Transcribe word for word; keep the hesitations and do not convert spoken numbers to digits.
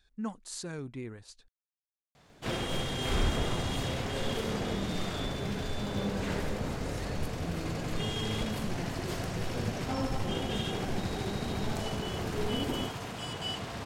Not so, dearest.